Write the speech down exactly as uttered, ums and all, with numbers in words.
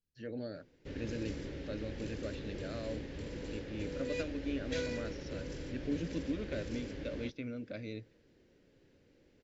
Seja alguma empresa le- fazer uma coisa que eu acho legal, e que, pra botar um pouquinho a mão na massa, sabe? Depois no futuro, cara, meio que talvez terminando carreira.